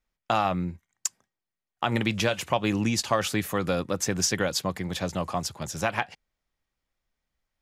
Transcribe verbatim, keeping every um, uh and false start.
um, I'm going to be judged probably least harshly for the, let's say, the cigarette smoking, which has no consequences. That ha-